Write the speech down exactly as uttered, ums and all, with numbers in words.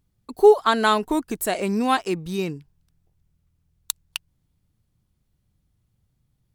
Ku anankoro kita enyiwa ebien.